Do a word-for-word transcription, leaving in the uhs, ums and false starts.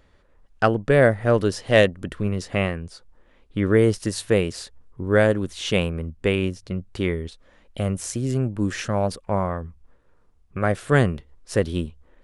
Albert held his head between his hands. He raised his face, red with shame and bathed in tears, and seizing Bouchon's arm, "My friend," said he,